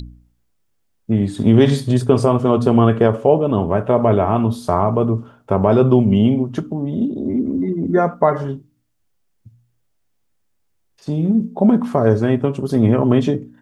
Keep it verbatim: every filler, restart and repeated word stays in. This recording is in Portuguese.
Isso. Em vez de descansar no final de semana, que é a folga, não. Vai trabalhar no sábado, trabalha domingo, tipo, e, e a parte. Sim, como é que faz, né? Então, tipo assim, realmente.